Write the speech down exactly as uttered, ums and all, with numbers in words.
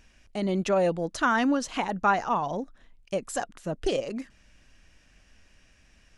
An enjoyable time was had by all, except the pig.